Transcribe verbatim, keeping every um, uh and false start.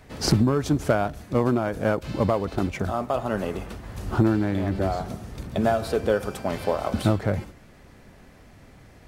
Submerged in fat overnight at about what temperature? Um, about one hundred eighty. one hundred eighty and, degrees. Uh, and that'll sit there for twenty-four hours. Okay.